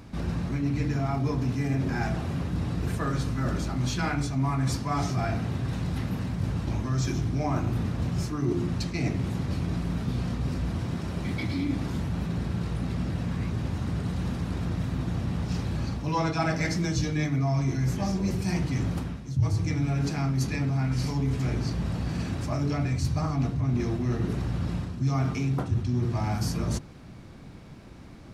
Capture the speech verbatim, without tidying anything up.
When you get there, I will begin at the first verse. I'm going to shine this harmonic spotlight on verses one through ten. Oh Lord God, I excellent is your name in all the earth. Father, we thank you. It's once again another time we stand behind this holy place. Father God, to expound upon your word. We aren't able to do it by ourselves.